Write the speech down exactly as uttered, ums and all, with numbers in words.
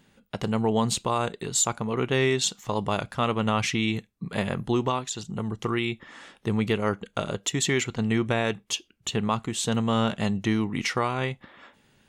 At the number one spot is Sakamoto Days, followed by Akane Banashi, and Blue Box is number three. Then we get our uh, two series with a new bad, Tenmaku Cinema and Do Retry.